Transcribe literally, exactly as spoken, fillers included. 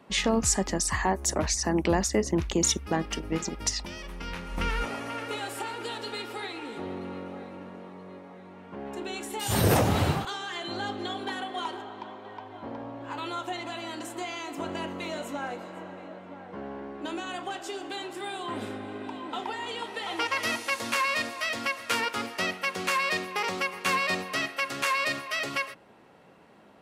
essentials such as hats or sunglasses in case you plan to visit.